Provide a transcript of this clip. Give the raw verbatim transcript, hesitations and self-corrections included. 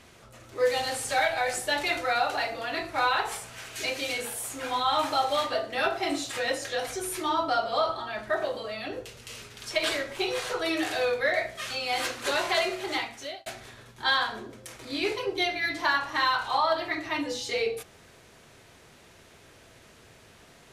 We're going to start our second row by going across, making a small bubble, but no pinch twist, just a small bubble on our purple balloon. Take your pink balloon over and go ahead and connect it. Um, you can give your top hat all different kinds of shapes.